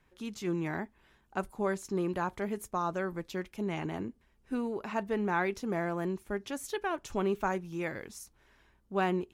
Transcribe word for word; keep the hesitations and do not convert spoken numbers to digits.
Junior, of course named after his father, Richard Cunanan, who had been married to Marilyn for just about twenty-five years when